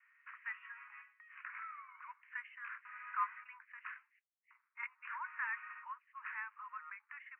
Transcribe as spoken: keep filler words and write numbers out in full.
sessions, group sessions, counseling sessions, and beyond that we also have our mentorship